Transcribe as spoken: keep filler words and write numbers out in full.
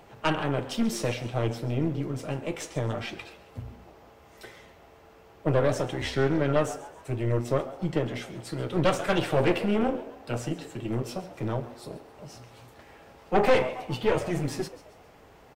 an einer Teams-Session teilzunehmen, die uns ein Externer schickt. Und da wäre es natürlich schön, wenn das für die Nutzer identisch funktioniert. Und das kann ich vorwegnehmen, das sieht für die Nutzer genau so aus. Okay, ich gehe aus diesem System.